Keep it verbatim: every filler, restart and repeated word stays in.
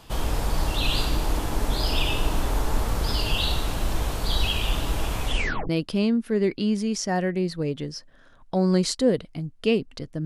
They came for their easy Saturday's wages, only stood and gaped at the